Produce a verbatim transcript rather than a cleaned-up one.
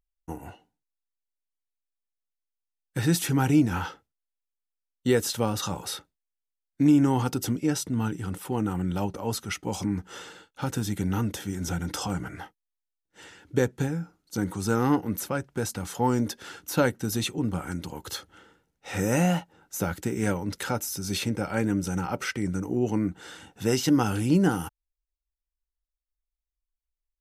Oh. Es ist für Marina. Jetzt war es raus. Nino hatte zum ersten Mal ihren Vornamen laut ausgesprochen, hatte sie genannt wie in seinen Träumen. Beppe, sein Cousin und zweitbester Freund, zeigte sich unbeeindruckt. »Hä?« sagte er und kratzte sich hinter einem seiner abstehenden Ohren. »Welche Marina?«